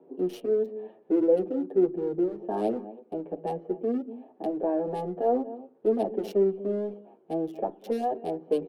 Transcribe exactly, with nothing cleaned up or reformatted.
issues relating to building size and capacity, environmental inefficiencies, and structure and